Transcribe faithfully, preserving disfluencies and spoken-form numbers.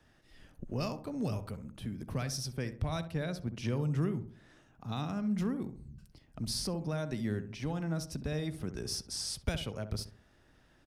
Welcome, welcome to the Crisis of Faith podcast with Joe and Drew. I'm Drew. I'm so glad that you're joining us today for this special episode.